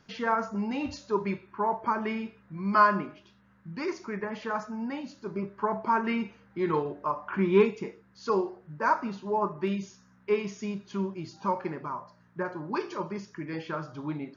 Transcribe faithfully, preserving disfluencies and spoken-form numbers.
credentials needs to be properly managed. These credentials needs to be properly, you know, uh, created. So that is what this A C two is talking about. That which of these credentials do we need?